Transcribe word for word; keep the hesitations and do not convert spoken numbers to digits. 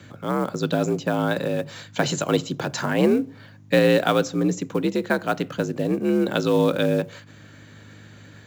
Also da sind ja äh, vielleicht jetzt auch nicht die Parteien, äh, aber zumindest die Politiker, gerade die Präsidenten, also äh,